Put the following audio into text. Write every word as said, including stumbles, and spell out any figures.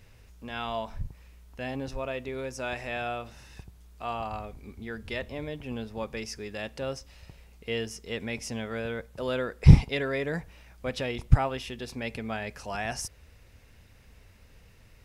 Now, then is what I do is I have uh, your get image, and is what basically that does is it makes an iter iter iterator, which I probably should just make in my class.